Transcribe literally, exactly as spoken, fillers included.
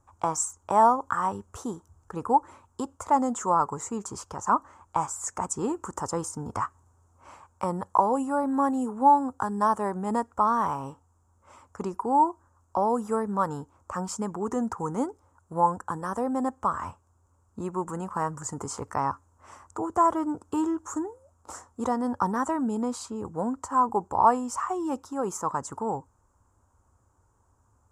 에스-엘-아이-피 그리고 it라는 주어하고 수일치시켜서 s까지 붙어져 있습니다. And all your money won't another minute buy. 그리고 all your money, 당신의 모든 돈은 won't another minute buy. 이 부분이 과연 무슨 뜻일까요? 또 다른 일 분이라는 another minute이 won't하고 buy 사이에 끼어 있어가지고